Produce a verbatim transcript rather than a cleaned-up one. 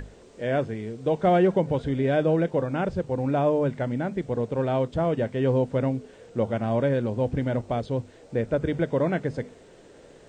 Es así, dos caballos con posibilidad de doble coronarse, por un lado el Caminante y por otro lado Chao, ya que ellos dos fueron los ganadores de los dos primeros pasos de esta triple corona que se